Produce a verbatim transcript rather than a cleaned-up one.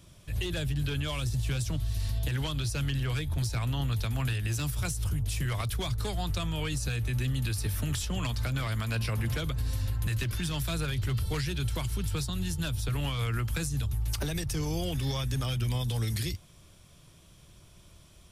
Et la ville de Niort, la situation est loin de s'améliorer concernant notamment les, les infrastructures. À Thouars, Corentin Maurice a été démis de ses fonctions. L'entraîneur et manager du club n'était plus en phase avec le projet de Thouars Foot soixante-dix-neuf, selon euh, le président. La météo, on doit démarrer demain dans le gris